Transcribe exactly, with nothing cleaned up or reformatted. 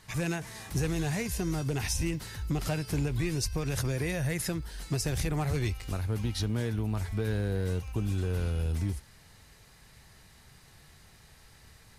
حذنا زميلنا هيثم بن حسين من قناة البين سبور الإخبارية. هيثم مساء الخير ومرحبا بك. مرحبا بك جمال ومرحبا بكل ضيوف